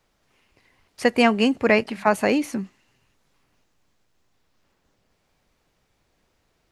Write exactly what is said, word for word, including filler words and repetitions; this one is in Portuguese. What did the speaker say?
Você tem alguém por aí que faça isso?